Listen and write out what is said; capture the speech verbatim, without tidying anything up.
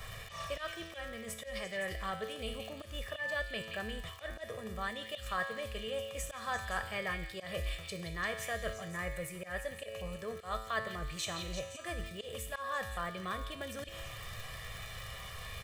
Iraqi prime minister Haider अल आबदी ने हुकूमती इखराजात में कमी और बदउनवानी के खात्मे के लिए इस्लाहात का ऐलान किया है, जिनमें नायब सदर और नायब वजीर आजम के ओहदों का खात्मा भी शामिल है, मगर ये इस्लाहात पार्लिमान की मंजूरी